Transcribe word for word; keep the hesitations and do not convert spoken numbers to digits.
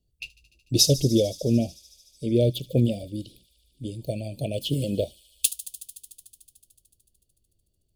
bisatu byakuna ebya kikumi abiri byenkanankana kyenda.